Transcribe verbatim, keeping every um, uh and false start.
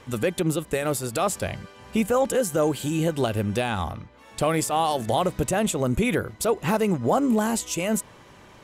the victims of Thanos' dusting. He felt as though he had let him down. Tony saw a lot of potential in Peter, so having one last chance